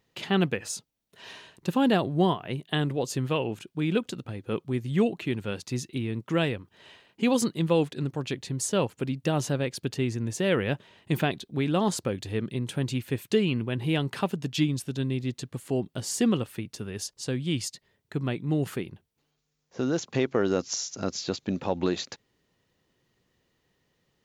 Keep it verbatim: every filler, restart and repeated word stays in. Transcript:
cannabis. To find out why and what's involved, we looked at the paper with York University's Ian Graham. He wasn't involved in the project himself, but he does have expertise in this area. In fact, we last spoke to him in twenty fifteen when he uncovered the genes that are needed to perform a similar feat to this, so yeast could make morphine. So this paper that's that's just been published,